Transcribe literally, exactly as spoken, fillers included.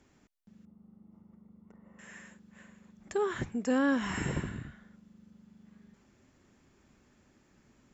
да да